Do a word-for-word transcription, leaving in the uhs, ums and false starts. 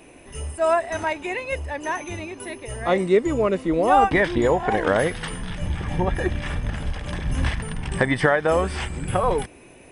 So am I getting it? I'm not getting a ticket, right? I can give you one if you want. No, yeah, if you open it, right? What? Have you tried those? No.